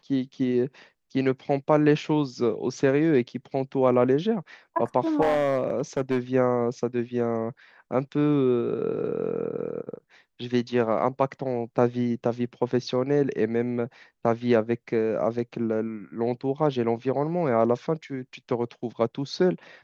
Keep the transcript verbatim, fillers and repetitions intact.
qui, qui, qui ne prend pas les choses au sérieux et qui prend tout à la légère, bah, Exactement. parfois ça devient, ça devient un peu, euh, je vais dire, impactant ta vie, ta vie professionnelle et même ta vie avec, euh, avec le- l'entourage et l'environnement. Et à la fin, tu, tu te retrouveras tout seul